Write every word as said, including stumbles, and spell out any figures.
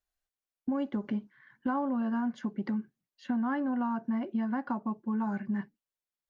Muidugi, laulu- ja tantsupidu - see on ainulaadne ja väga populaarne.